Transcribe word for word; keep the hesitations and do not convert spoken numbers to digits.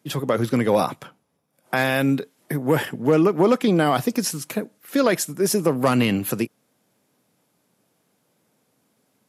you talk about who's going to go up. And we're, we're, we're looking now, I think it's, I feel like this is the run-in for the